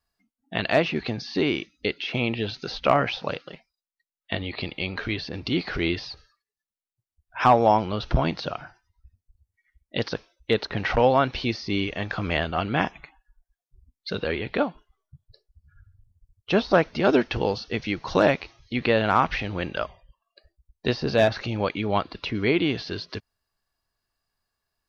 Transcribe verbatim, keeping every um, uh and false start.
And as you can see, it changes the star slightly. And you can increase and decrease how long those points are. It's a it's Control on P C and Command on Mac. So there you go. Just like the other tools, if you click, you get an option window. This is asking what you want the two radiuses to be.